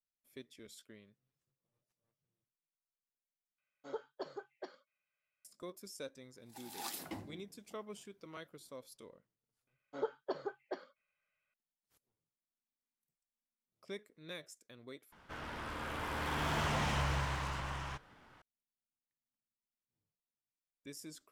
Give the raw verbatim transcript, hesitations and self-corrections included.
fit your screen. Let's go to settings and do this. We need to troubleshoot the Microsoft Store. Click Next and wait for This is